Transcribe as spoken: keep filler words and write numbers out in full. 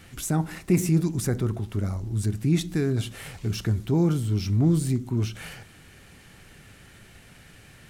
expressão tem sido o setor cultural, os artistas, os cantores, os músicos.